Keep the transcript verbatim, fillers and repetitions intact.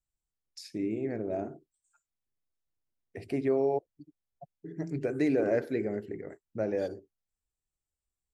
Sí, ¿verdad? Es que yo... Dilo, explícame, explícame. Dale, dale.